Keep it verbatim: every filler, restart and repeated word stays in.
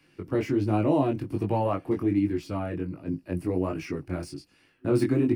The pressure is not on to put the ball out quickly to either side and, and, and throw a lot of short passes. That was a good indication.